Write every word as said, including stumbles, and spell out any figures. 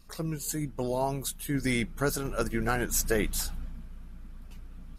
Clemency belongs to the President of the United States.